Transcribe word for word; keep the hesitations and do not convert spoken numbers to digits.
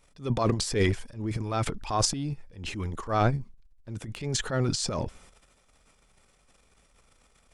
to the bottom safe, and we can laugh at Posse and hue and cry, and at the King's Crown itself.